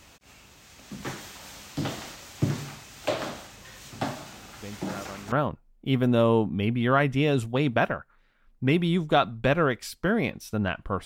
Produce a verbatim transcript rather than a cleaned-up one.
Venture out on your own, even though maybe your idea is way better. Maybe you've got better experience than that person.